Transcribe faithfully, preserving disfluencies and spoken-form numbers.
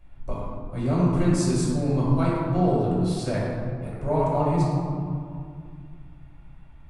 But a young princess whom a white bull, it was said, had brought on his